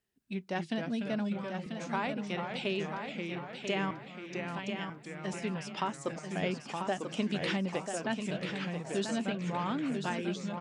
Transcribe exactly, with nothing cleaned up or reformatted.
You're definitely, you're definitely going to want to try to get it paid, paid, paid down, down, down, down as soon as possible, right? That can be kind of expensive. There's nothing wrong by